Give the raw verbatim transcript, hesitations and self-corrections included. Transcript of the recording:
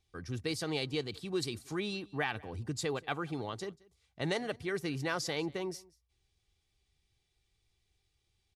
was based on the idea that he was a free radical. He could say whatever he wanted. And then it appears that he's now saying things